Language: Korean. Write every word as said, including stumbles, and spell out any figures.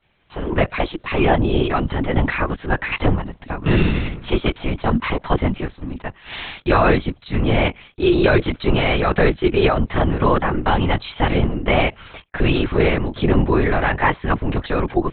천구백팔십팔 년이 연탄되는 가구 수가 가장 많았더라고요. 칠십칠 점 팔 퍼센트였습니다. 열 집 중에 이 열 집 중에 여덟 집이 연탄으로 난방이나 취사를 했는데 그 이후에 뭐 기름 보일러랑 가스가 본격적으로 보급